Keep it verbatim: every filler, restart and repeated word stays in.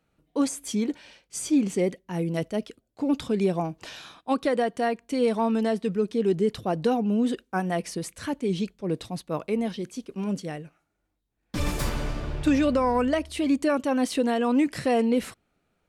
hostiles s'ils aident à une attaque contre l'Iran. En cas d'attaque, Téhéran menace de bloquer le détroit d'Ormuz, un axe stratégique pour le transport énergétique mondial. Toujours dans l'actualité internationale, en Ukraine, les